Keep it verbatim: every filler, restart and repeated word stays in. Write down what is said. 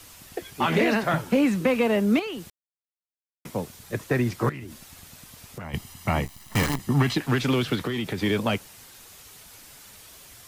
On his yeah, terms. He's bigger than me. Instead, he's greedy. Right, right. Yeah. Richard, Richard Lewis was greedy because he didn't like